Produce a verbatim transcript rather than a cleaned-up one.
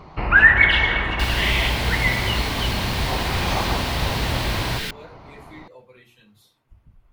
Over airfield operations.